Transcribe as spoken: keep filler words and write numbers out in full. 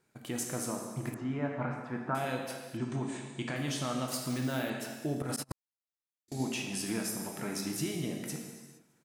как я сказал, где расцветает любовь. И, конечно, она вспоминает образ очень известного произведения, где